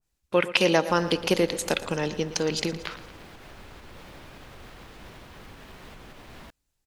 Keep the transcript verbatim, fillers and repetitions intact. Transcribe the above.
Porque el afán de querer estar con alguien todo el tiempo.